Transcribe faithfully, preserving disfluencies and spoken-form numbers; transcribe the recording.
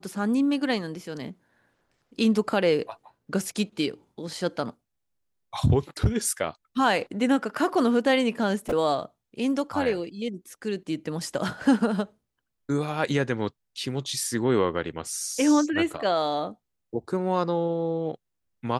とさんにんめぐらいなんですよね。インドカレーあ、が好きっておっしゃったの。あ本当ですか？はい。で、なんか過去のふたりに関しては、インドカレーはい。を家で作るって言ってました。うわー、いやでも気持ちすごいわかりまえ、本す。当ですなんか、か？僕もあのー